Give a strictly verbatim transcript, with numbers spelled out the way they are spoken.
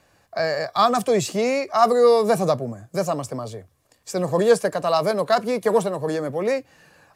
Ε, αν αυτό ισχύει, αύριο δεν θα τα πούμε. Δεν θα είμαστε μαζί. Στενοχωριέστε, καταλαβαίνω κάποιοι, και εγώ στενοχωριέμαι πολύ.